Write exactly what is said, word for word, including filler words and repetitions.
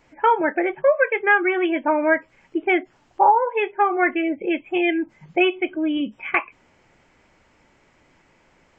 his homework, but his homework is not really his homework because all his homework is is him basically text